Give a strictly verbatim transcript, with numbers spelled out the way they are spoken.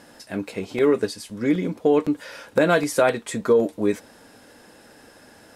M K Hero, this is really important. Then I decided to go with